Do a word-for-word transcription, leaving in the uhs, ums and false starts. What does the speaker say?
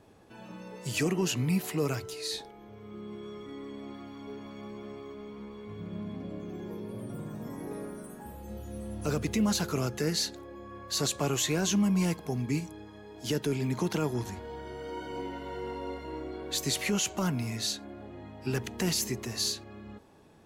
Γιώργος Νι Φλωράκης. Αγαπητοί μας ακροατές, σας παρουσιάζουμε μια εκπομπή για το ελληνικό τραγούδι. Στις πιο σπάνιες, λεπτέστητες,